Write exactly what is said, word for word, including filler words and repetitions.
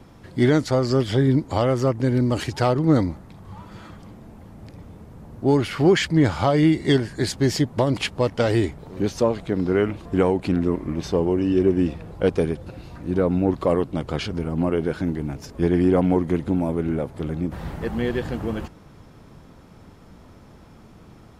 Իրենց հարազատներին մխիթարում եմ, որ ոչ մի հայի էլ այսպեսի բան չպատահի։ Ես ծաղիկ եմ դրել իր հոգին լուսավորի, երևի այդ էր իր մոր կարոտն է քաշել դրա համար երեխան գնաց։ Երևի իր մոր գրկում ավելի լավ կլինի։ Այդ մեր երեխան գոնե